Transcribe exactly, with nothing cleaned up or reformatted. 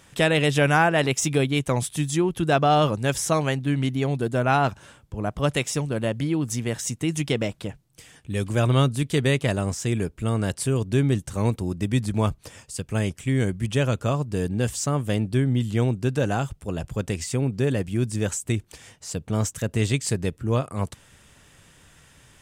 Calais régional, Alexis Goyer est en studio. Tout d'abord, neuf cent vingt-deux millions de dollars pour la protection de la biodiversité du Québec. Le gouvernement du Québec a lancé le plan Nature deux mille trente au début du mois. Ce plan inclut un budget record de neuf cent vingt-deux millions de dollars pour la protection de la biodiversité. Ce plan stratégique se déploie entre